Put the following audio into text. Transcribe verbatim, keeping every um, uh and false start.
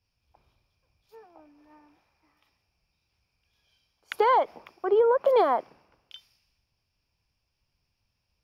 Sit! What are you looking at?